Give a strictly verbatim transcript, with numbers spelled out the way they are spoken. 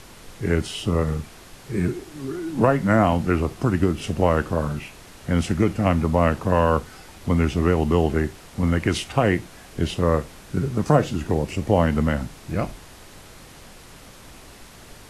It's uh, it, right now there's a pretty good supply of cars, and it's a good time to buy a car when there's availability. When it gets tight, it's uh, the, the prices go up, supply and demand. Yeah.